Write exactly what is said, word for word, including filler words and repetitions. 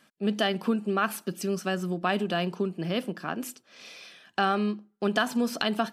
mit deinen Kunden machst, beziehungsweise wobei du deinen Kunden helfen kannst. Ähm, und das muss einfach